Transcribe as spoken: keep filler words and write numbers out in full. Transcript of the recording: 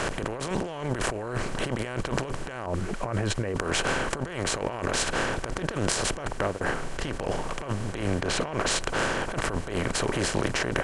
It wasn't long before he began to look down on his neighbors for being so honest that they didn't suspect other people of being dishonest and for being so easily treated.